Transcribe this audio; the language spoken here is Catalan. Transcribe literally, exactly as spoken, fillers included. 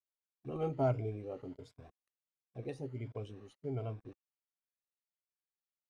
No me'n parli, li va contestar. Aquesta que li posi vostè me l'han posat.